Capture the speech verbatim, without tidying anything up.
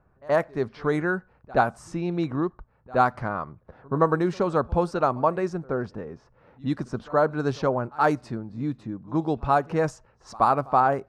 active trader dot c m e group dot com. Remember, new shows are posted on Mondays and Thursdays. You can subscribe to the show on iTunes, YouTube, Google Podcasts, Spotify,